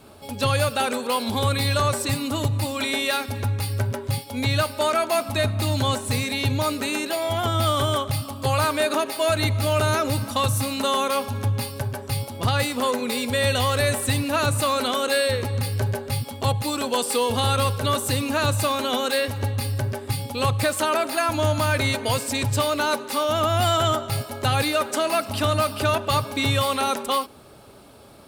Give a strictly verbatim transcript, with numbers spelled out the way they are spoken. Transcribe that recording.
জয় দারু ব্রহ্ম নীল সিন্ধু কুলিয়া নীল পর্বতে তুম শ্রী মন্দির কলা মেঘ পরি কলা মুখ সুন্দর ভাই ভৌণী মেলরে সিংহাসনরে অপূর্ব শোভারত্ন সিংহাসনরে লক্ষে শাল গ্রাম মাড়ি বসিছ নাথ তারি অর্থ লক্ষ লক্ষ পাপী অনাথ।